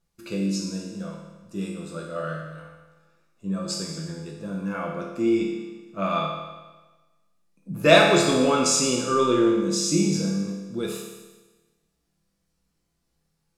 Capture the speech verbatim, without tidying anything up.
case, and then, you know, Diego's like, all right, you know, he knows things are going to get done now. But the uh, that was the one scene earlier in the season with